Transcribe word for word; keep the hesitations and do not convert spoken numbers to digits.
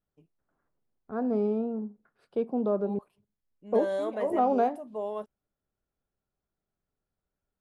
Ah, nem. Fiquei com dó da minha. Por- Ou Não, sim, ou mas é não, né? muito bom.